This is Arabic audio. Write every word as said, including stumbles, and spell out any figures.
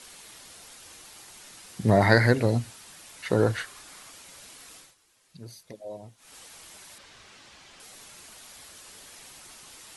ما حاجة حلوة يعني. مش حاجة وحشة. بس